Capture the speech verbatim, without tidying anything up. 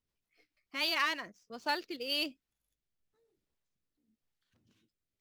هيا أنس، وصلت لإيه؟